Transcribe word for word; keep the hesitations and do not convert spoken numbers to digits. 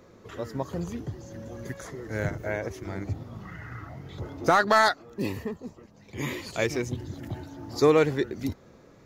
Was machen Sie? Ja, äh, essen meine ich. Sag mal! Eis essen. So Leute, wie... wie